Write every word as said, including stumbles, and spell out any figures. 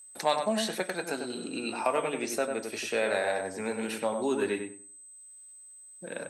انت ما عندكمش فكرة الحرامي اللي بيثبت في الشارع، يعني زي ما مش موجودة دي.